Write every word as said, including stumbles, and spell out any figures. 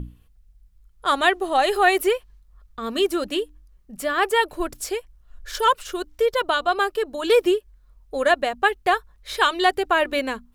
আমার ভয় হয় যে আমি যদি যা যা ঘটছে সব সত্যিটা বাবা মাকে বলে দিই, ওরা ব্যাপারটা সামলাতে পারবে না।